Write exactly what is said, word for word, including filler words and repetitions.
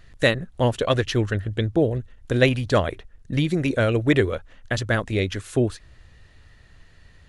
Then, after other children had been born, the lady died, leaving the Earl a widower at about the age of forty.